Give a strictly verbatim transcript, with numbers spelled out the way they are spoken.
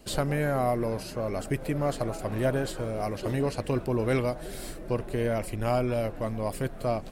Pésame a, los, a las víctimas, a los familiares, a los amigos, a todo el pueblo belga, porque al final cuando afecta